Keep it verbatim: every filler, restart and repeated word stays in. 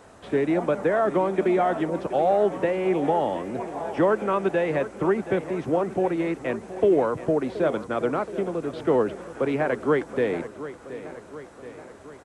Stadium, but there are going to be arguments all day long. Jordan on the day had three fifties, one forty-eight, and four forty-sevens. Now, they're not cumulative scores, but he had a great day.